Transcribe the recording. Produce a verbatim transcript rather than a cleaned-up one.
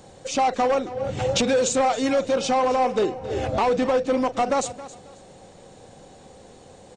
شاکول چې د اسرائیلو تر شا ولاړ دی او د بیت المقدس